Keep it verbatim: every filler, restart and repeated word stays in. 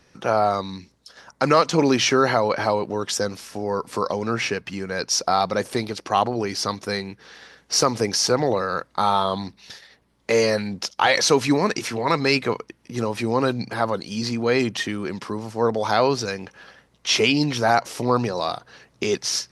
Um, I'm not totally sure how how it works then for for ownership units, uh, but I think it's probably something something similar. Um, and I so if you want if you want to make a you know if you want to have an easy way to improve affordable housing, change that formula. It's